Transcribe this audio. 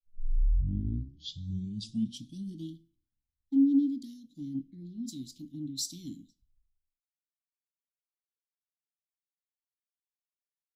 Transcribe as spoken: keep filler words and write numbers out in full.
Showing us reachability, and we need a dial plan our users can understand.